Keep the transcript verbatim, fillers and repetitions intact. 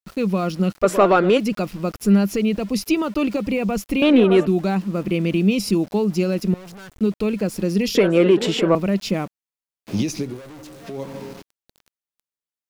и важных. По словам медиков, вакцинация недопустима только при обострении недуга. Во время ремиссии укол делать можно, но только с разрешения лечащего врача. Если говорить о